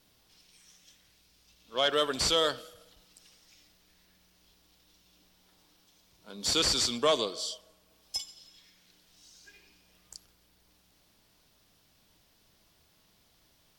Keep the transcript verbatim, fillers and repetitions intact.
Right Reverend Sir, and sisters and brothers,